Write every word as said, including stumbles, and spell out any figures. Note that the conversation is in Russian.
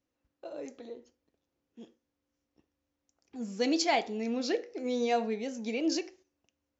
Ой, блядь. Замечательный мужик меня вывез в Геленджик.